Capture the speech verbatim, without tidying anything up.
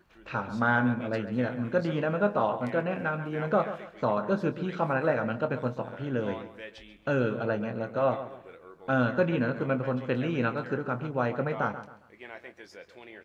ถามมันอะไรอย่างนี้แหละมันก็ดีนะมันก็ตอบมันก็แนะนำดีมันก็สอนก็คือพี่เข้ามาแรกๆมันก็เป็นคนสอนพี่เลยเอออะไรเงี้ยแล้วก็เออก็ดีนะก็คือมันเป็นคนเฟรนลี่เนาะก็คือด้วยความที่วัยก็ไม่ต่าง